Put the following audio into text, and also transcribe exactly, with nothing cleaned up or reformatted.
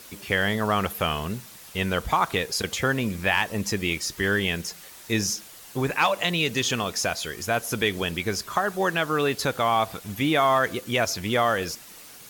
carrying around a phone in their pocket. So turning that into the experience is without any additional accessories. That's the big win, because cardboard never really took off. V R, yes, V R is